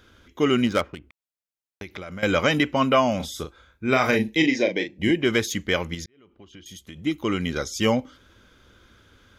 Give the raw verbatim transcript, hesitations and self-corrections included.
colonies africaines réclamaient leur indépendance. La reine Élisabeth deux devait superviser le processus de décolonisation